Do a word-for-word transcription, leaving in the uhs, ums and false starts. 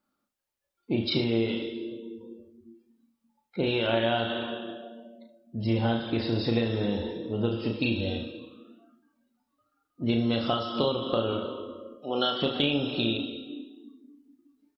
पीछे कई आयत जिहाद के सिलसिले में गुजर चुकी है, जिनमें ख़ास तौर पर मुनाफिकीन की